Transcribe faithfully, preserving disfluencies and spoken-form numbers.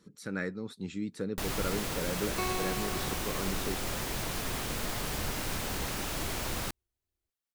se najednou snižují ceny potravin, které byly extrémně vysoko a oni jsou